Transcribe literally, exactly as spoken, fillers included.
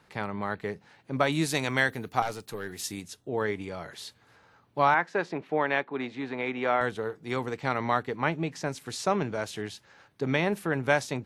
counter market and by using American depository receipts or A D Rs. While accessing foreign equities using A D Rs or the over-the-counter market might make sense for some investors, demand for investing